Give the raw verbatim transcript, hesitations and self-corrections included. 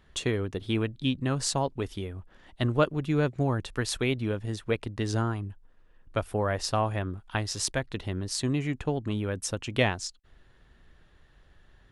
Two, that he would eat no salt with you. And what would you have more to persuade you of his wicked design? Before I saw him, I suspected him as soon as you told me you had such a guest.